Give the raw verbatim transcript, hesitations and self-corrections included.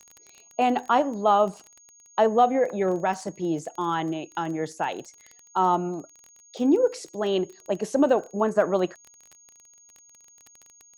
And I love, I love your, your recipes on, on your site. Um, can you explain like some of the ones that really